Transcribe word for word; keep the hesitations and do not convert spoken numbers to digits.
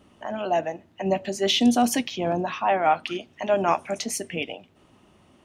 and eleven, and their positions are secure in the hierarchy and are not participating.